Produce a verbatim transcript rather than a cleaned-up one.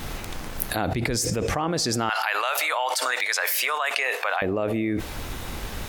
Uh, because the promise is not, I love you ultimately because I feel like it, but I love you